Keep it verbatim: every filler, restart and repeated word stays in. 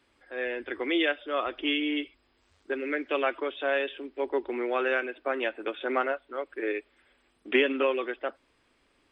eh, entre comillas, ¿no? Aquí, de momento, la cosa es un poco como igual era en España hace dos semanas, ¿no? Que viendo lo que está